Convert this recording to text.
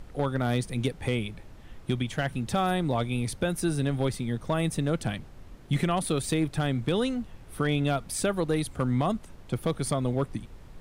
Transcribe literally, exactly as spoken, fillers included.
organized, and get paid. You'll be tracking time, logging expenses, and invoicing your clients in no time. You can also save time billing, freeing up several days per month to focus on the work that